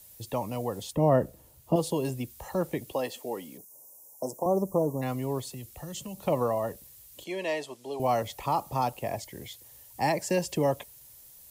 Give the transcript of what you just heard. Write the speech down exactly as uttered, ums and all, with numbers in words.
just don't know where to start, Hustle is the perfect place for you. As part of the program, you'll receive personal cover art, Q and A's with Blue Wire's top podcasters, access to our